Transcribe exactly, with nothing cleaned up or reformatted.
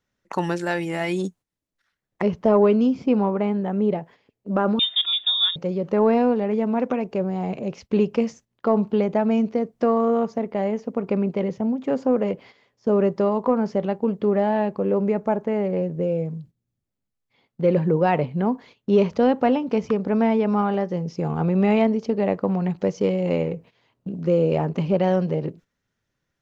cómo es la vida ahí. Está buenísimo, Brenda. Mira, vamos, te- yo te voy a volver a llamar para que me expliques completamente todo acerca de eso, porque me interesa mucho sobre, sobre todo conocer la cultura de Colombia, aparte de, de, de los lugares, ¿no? Y esto de Palenque siempre me ha llamado la atención. A mí me habían dicho que era como una especie de, de antes era donde